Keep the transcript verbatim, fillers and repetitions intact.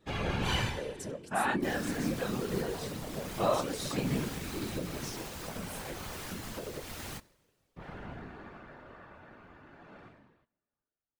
I never noticed all the singing bees.